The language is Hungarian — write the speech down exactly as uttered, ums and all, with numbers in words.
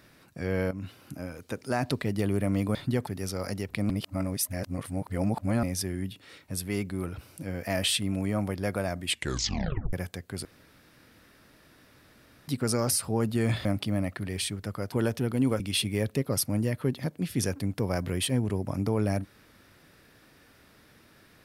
Tehát látok egyelőre még gyak, hogy ez a egyébként Nikmanóisztárnorfmok olyan nézőügy, ez végül elsímuljon, vagy legalábbis keretek között. Egyik az az, hogy olyan kimenekülési utakat korlátozólag a nyugatig is ígérték, azt mondják, hogy hát mi fizetünk továbbra is euróban, dollár.